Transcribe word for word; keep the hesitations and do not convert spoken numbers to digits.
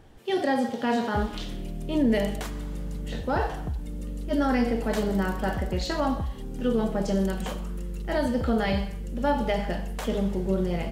I od razu pokażę Wam inny przykład. Jedną rękę kładziemy na klatkę piersiową, drugą kładziemy na brzuch. Teraz wykonaj dwa wdechy w kierunku górnej ręki.